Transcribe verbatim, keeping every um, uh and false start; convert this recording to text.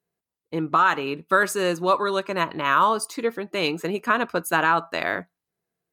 embodied versus what we're looking at now is two different things. And he kind of puts that out there.